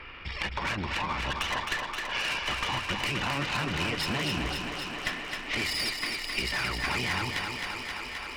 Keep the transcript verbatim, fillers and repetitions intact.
The grandfather clock. The clock that gave our family its name. This is our way out.